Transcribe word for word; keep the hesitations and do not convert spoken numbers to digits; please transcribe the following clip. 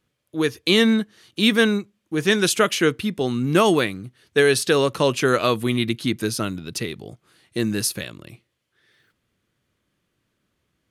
within, even within the structure of people, knowing there is still a culture of we need to keep this under the table in this family.